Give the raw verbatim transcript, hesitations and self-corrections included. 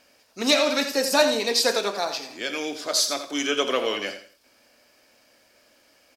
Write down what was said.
Mě odveďte za ní, než se to dokáže. Jenův a snad půjde dobrovolně.